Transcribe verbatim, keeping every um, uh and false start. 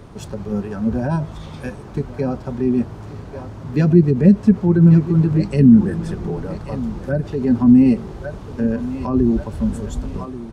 första början. Och det här tycker jag att har blivit, vi har blivit bättre på det, men vi kunde bli ännu bättre på det. Att, att verkligen ha med eh, allihopa från första början.